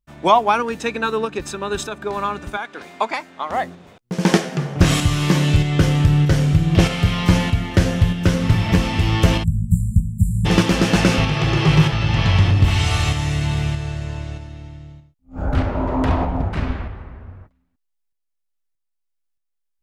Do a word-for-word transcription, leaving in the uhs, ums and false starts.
Well, why don't we take another look at some other stuff going on at the factory? Okay, all right.